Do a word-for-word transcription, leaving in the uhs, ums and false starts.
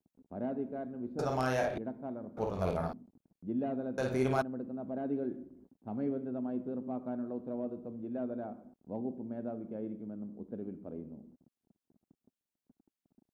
പരാതിക്കാരന് വിശദമായ ഇടക്കാല റിപ്പോർട്ട് നൽകണം. ജില്ലാതലത്തിൽ തീരുമാനമെടുക്കുന്ന പരാതികൾ സമയബന്ധിതമായി തീർപ്പാക്കാനുള്ള ഉത്തരവാദിത്വം ജില്ലാതല വകുപ്പ് മേധാവിക്കായിരിക്കുമെന്നും ഉത്തരവിൽ പറയുന്നു.